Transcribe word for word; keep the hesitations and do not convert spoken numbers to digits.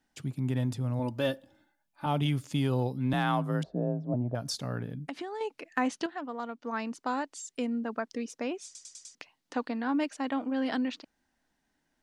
which we can get into in a little bit. How do you feel now versus when you got started? I feel like I still have a lot of blind spots in the Web three space. Tokenomics, I don't really understand